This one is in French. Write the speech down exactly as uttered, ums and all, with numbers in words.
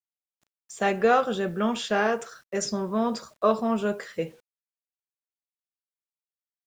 Sa gorge est blanchâtre et son ventre orange ocré.